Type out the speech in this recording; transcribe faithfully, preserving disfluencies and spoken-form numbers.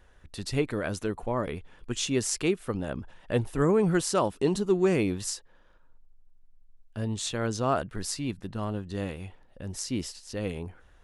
to take her as their quarry, but she escaped from them, and throwing herself into the waves. And Shahrazad perceived the dawn of day, and ceased saying